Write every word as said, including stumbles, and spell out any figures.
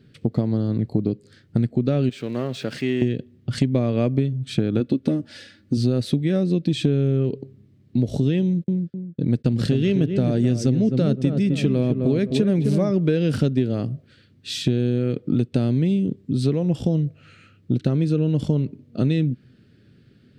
יש פה כמה נקודות. הנקודה הראשונה שהכי הכי בערה בי, שהעלית אותה, זה הסוגיה הזאת שמוכרים, מתמחרים את היזמות העתידית של הפרויקט שלהם כבר בערך הדירה, שלטעמי זה לא נכון. לטעמי זה לא נכון. אני